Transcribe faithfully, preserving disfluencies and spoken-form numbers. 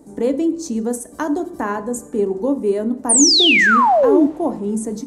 preventivas adotadas pelo governo para impedir a ocorrência de